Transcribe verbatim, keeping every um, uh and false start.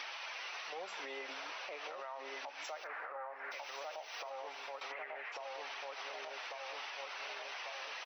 Most really hang around outside and around outside for the for the for the for the